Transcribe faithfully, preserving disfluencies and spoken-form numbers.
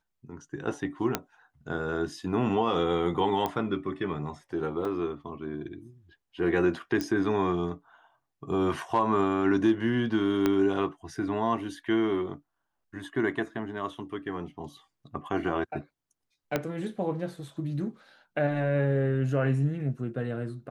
Donc c'était assez cool. Euh, sinon, moi, euh, grand grand fan de Pokémon, hein, c'était la base. Enfin, j'ai j'ai regardé toutes les saisons, euh, euh, from euh, le début de la pro- saison un jusque euh, jusque la quatrième génération de Pokémon, je pense. Après, j'ai arrêté. Attends, mais juste pour revenir sur Scooby-Doo, euh, genre les énigmes, on pouvait pas les résoudre